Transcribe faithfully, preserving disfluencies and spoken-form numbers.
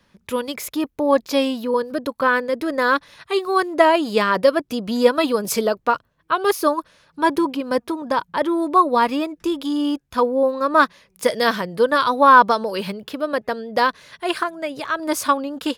ꯏꯂꯦꯛꯇ꯭ꯔꯣꯅꯤꯛꯁꯀꯤ ꯄꯣꯠ ꯆꯩ ꯌꯣꯟꯕ ꯗꯨꯀꯥꯟ ꯑꯗꯨꯅ ꯑꯩꯉꯣꯟꯗ ꯌꯥꯗꯕ ꯇꯤ. ꯚꯤ. ꯑꯃ ꯌꯣꯟꯁꯤꯜꯂꯛꯄ ꯑꯃꯁꯨꯡ ꯃꯗꯨꯒꯤ ꯃꯇꯨꯡꯗ ꯑꯔꯨꯕ ꯋꯥꯔꯦꯟꯇꯤꯒꯤ ꯊꯧꯑꯣꯡ ꯑꯃ ꯆꯠꯅꯍꯟꯗꯨꯅ ꯑꯋꯥꯕ ꯑꯃ ꯑꯣꯏꯍꯟꯈꯤꯕ ꯃꯇꯝꯗ ꯑꯩꯍꯥꯛꯅ ꯌꯥꯝꯅ ꯁꯥꯎꯅꯤꯡꯈꯤ ꯫